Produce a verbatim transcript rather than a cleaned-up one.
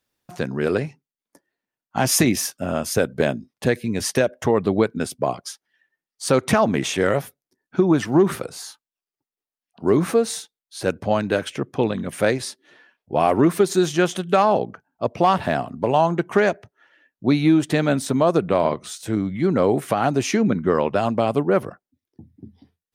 Nothing, really. I see, uh, said Ben, taking a step toward the witness box. So tell me, Sheriff, who is Rufus? Rufus? Said Poindexter, pulling a face. Why, Rufus is just a dog, a plot hound, belonged to Crip. We used him and some other dogs to, you know, find the Schumann girl down by the river.